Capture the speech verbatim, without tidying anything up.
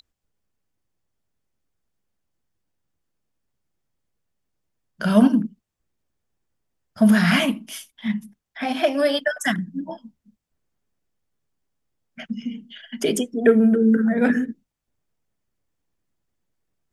Không, không phải. Hãy hãy nghĩ đơn giản thôi. Chị chị chị đừng đừng đừng